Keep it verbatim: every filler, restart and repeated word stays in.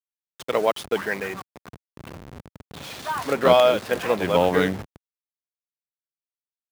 Just gotta watch the grenade. I'm gonna draw attention on the left.